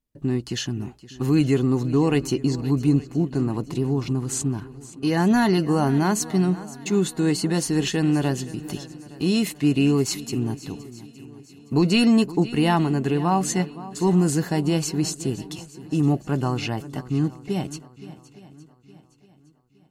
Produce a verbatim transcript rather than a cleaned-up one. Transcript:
тишину, выдернув Дороти из глубин путанного тревожного сна. И она легла на спину, чувствуя себя совершенно разбитой, и вперилась в темноту. Будильник упрямо надрывался, словно заходясь в истерике, и мог продолжать так минут пять.